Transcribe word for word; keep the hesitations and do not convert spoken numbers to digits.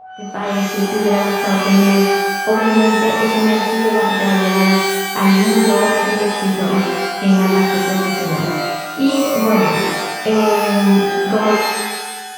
¿Qué padre si te hubiera gustado tener, obviamente, esa energía que te va a llevar al mundo del éxito en la parte profesional? Y bueno, eh, como